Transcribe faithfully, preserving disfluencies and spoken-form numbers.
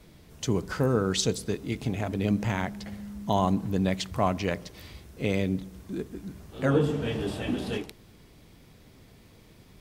to occur such that it can have an impact on the next project. And unless you made the same mistake.